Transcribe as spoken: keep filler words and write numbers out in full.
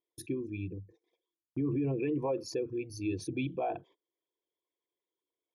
que ouviram. E ouviram a grande voz do céu que lhe dizia: subi para